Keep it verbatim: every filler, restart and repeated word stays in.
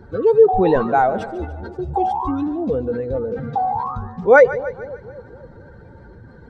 Eu já vi o coelho andar, eu acho que o coelho não anda, né, galera? Oi!